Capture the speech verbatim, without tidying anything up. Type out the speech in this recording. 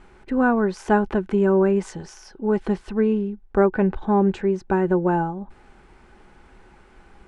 Two hours south of the oasis, with the three broken palm trees by the well.